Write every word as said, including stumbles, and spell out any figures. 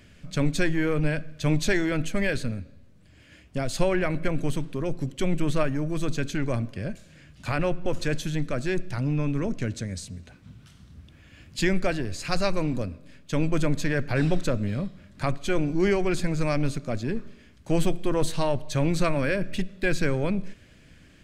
정책위원회, 정책위원 총회에서는 서울 양평 고속도로 국정조사 요구서 제출과 함께 간호법 재추진까지 당론으로 결정했습니다. 지금까지 사사건건 정부 정책의 발목 잡으며 각종 의혹을 생성하면서까지 고속도로 사업 정상화에 핏대 세워온